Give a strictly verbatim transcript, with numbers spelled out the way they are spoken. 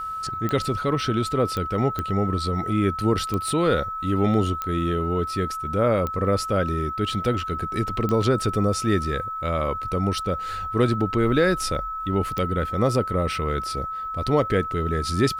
Мне кажется, это хорошая иллюстрация к тому, каким образом и творчество Цоя, и его музыка, и его тексты, да, прорастали точно так же, как это, это продолжается, это наследие, а, потому что вроде бы появляется его фотография, она закрашивается, потом опять появляется, здесь